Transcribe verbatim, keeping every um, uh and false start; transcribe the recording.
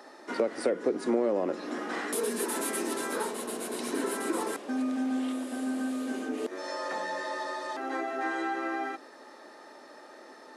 so I can start putting some oil on it.